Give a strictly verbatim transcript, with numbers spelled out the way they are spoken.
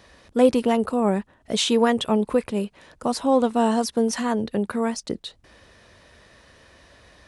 Lady Glencora, as she went on quickly, got hold of her husband's hand and caressed it.